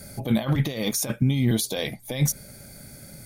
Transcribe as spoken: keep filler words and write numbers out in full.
Open every day except New Year's Day. Thanks.